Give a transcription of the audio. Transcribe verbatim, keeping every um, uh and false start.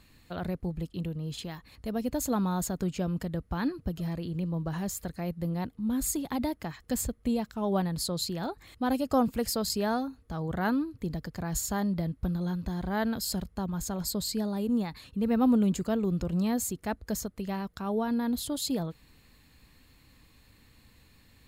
Republik Indonesia. Tema kita selama satu jam ke depan pagi hari ini membahas terkait dengan masih adakah kesetiakawanan sosial, maraknya konflik sosial, tawuran, tindak kekerasan, dan penelantaran, serta masalah sosial lainnya. Ini memang menunjukkan lunturnya sikap kesetiakawanan sosial.